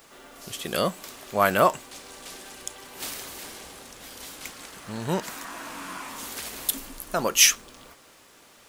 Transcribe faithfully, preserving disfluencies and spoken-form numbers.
Just, you know, why not? Mm-hmm. How much?